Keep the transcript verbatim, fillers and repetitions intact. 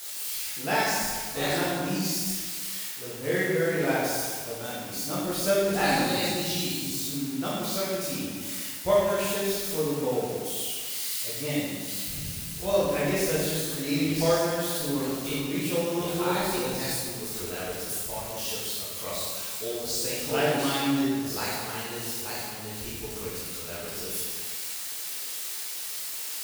Last but not least, the very, very last but not least, number seventeen. Number seventeen, partnerships for the goals. Again, well, I guess that's just creating partners to reach all those goals. I think it has to do with collaborative partnerships across all the stakeholders. Like-minded, like-minded, like-minded people creating collaborative